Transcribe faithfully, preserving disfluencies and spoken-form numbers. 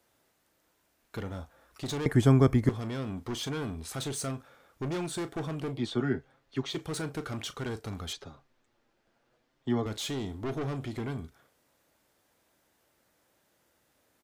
그러나 기존의 규정과 비교하면 부시는 사실상 음영수에 포함된 비소를 육십 퍼센트 감축하려 했던 것이다. 이와 같이 모호한 비교는